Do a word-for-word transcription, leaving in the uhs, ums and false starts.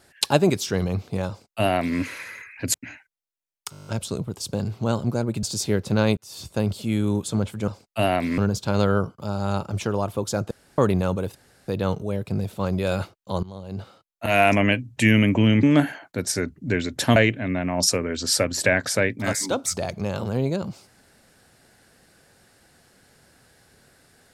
I think it's streaming. Yeah. Um, it's absolutely worth a spin. Well, I'm glad we could just here tonight. Thank you so much for joining um, us, Tyler. Uh, I'm sure a lot of folks out there already know, but if they don't, where can they find you online? Um, I'm at Doom and Gloom. That's a there's a site, and then also there's a Substack site now. A Substack now. There you go.